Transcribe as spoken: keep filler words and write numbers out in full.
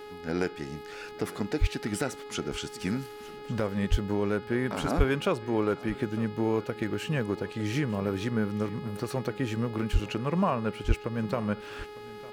lepiej. To w kontekście tych zasp przede wszystkim. Dawniej czy było lepiej? Aha. Przez pewien czas było lepiej, kiedy nie było takiego śniegu, takich zim, ale zimy to są takie zimy w gruncie rzeczy normalne. Przecież pamiętamy